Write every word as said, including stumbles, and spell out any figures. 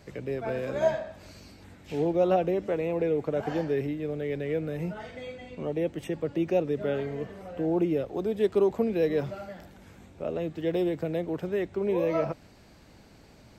ਕੱਢੇ ਪਏ ਯਾਰ ਉਹ ਗੱਲ ਸਾਡੇ ਭੈਣੇ ਬੜੇ ਰੁੱਖ ਰੱਖ ਜਾਂਦੇ ਸੀ ਜਦੋਂ ਨਿੱਕੇ ਨਿੱਕੇ ਹੁੰਦੇ ਸੀ ਹੁਣ ਸਾਡੇ ਪਿੱਛੇ ਪੱਟੀ ਘਰ ਦੇ ਪੈ ਤੋੜ ਹੀ ਆ ਉਹਦੇ ਵਿੱਚ ਇੱਕ ਰੁੱਖ ਨਹੀਂ ਰਹਿ ਗਿਆ ਪਹਿਲਾਂ ਉੱਤੇ ਜਿਹੜੇ ਵੇਖਣ ਨੇ ਕੋਠੇ ਤੇ ਇੱਕ ਵੀ ਨਹੀਂ ਰਹਿ ਗਿਆ